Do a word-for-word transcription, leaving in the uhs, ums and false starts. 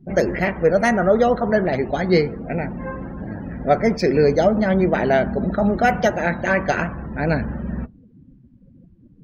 tự khác, vì nó thấy là nói dối không đem lại hiệu quả gì, đó là và cái sự lừa dối nhau như vậy là cũng không có cho cả ai cả, đó là